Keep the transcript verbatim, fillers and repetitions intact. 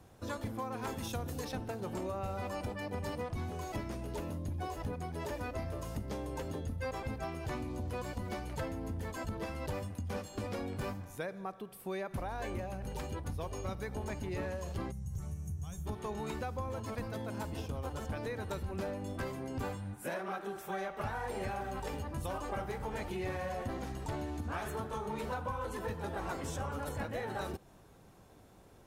Jogue fora, rabe, chora e deixa a tanga voar. Zé Matuto foi à praia só pra ver como é que é, mas voltou ruim da bola de ver tanta rabichola nas cadeiras das mulheres. Zé Matuto foi à praia só pra ver como é que é, mas voltou ruim da bola de ver tanta rabichola nas cadeiras das mulheres.